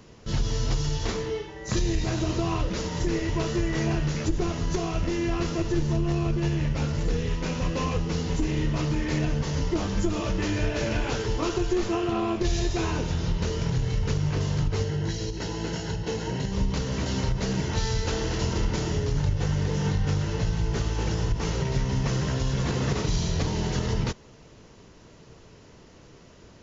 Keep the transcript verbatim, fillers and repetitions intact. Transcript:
Siemensodal, Siemensodal, Gottsonian, Gottsonian, Siemensodal, Siemensodal, Gottsonian, Gottsonian.